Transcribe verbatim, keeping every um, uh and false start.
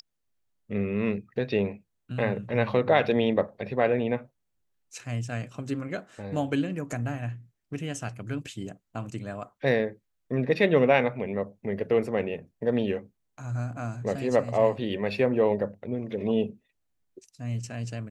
อืมก็จริงอ่าอืมอนาคตอืมอืมก็อาจจะมีแบบอธิบายเรื่องนี้เนาะใช่ใช่ความจริงมันก็มองเป็นอ่าเรื่องเดียวกันได้นะวิทยาศาสตร์กับเรื่องผีอะเอาจริงแล้วอะเออมันก็เชื่อมโยงกันได้นะเหมือนแบบเหมือนการ์ตูนสมัยนี้มันก็มีอยู่อ่าฮะอ่าใช่แบบที่แบบเอาใช่ใช่ผีมาเชื่อมโยงกับนู่นกับนี่ใช่ใช่ใช่